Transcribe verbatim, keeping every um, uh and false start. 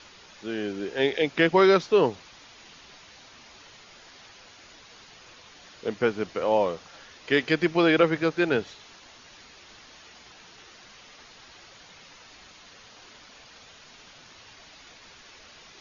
Sí, sí. ¿En, en qué juegas tú? En P S P. Oh. ¿Qué, qué tipo de gráficas tienes?